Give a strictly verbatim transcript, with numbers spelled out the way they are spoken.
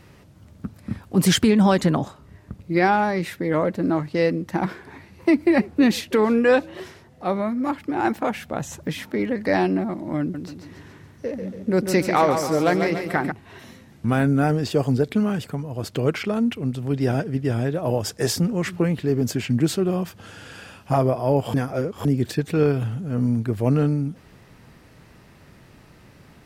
Und Sie spielen heute noch? Ja, ich spiele heute noch jeden Tag eine Stunde, aber macht mir einfach Spaß. Ich spiele gerne und äh, nutze ich aus, solange ich kann. Mein Name ist Jochen Settelmar, ich komme auch aus Deutschland und wie die, wie die Heide auch aus Essen ursprünglich. Ich lebe inzwischen in Düsseldorf, habe auch ja, einige Titel ähm, gewonnen.